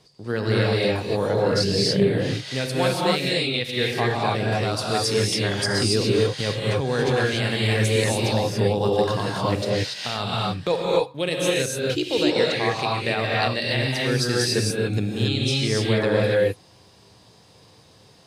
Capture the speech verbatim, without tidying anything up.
really at the core of this here. You know, it's one thing if you're talking about battles with your teams to, you know, coercion of the enemy is the ultimate goal of the conflict. Um, but, but when it's the people that you're talking about and the ends versus the, the means here, whether it's